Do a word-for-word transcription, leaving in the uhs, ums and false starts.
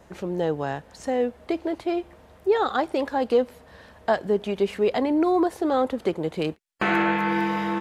from nowhere. So dignity, yeah, I think I give uh, the judiciary an enormous amount of dignity.